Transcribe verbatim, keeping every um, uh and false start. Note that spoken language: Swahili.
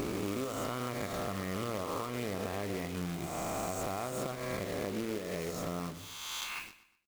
kuzuiliwa sana katika maeneo ya pwani ya bahari ya Hindi, hasa hasa katika jiji la Dar es Salaam.